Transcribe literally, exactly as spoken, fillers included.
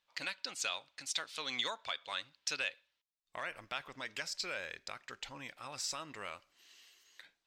Connect and Sell can start filling your pipeline today. All right, I'm back with my guest today, Doctor Tony Alessandra.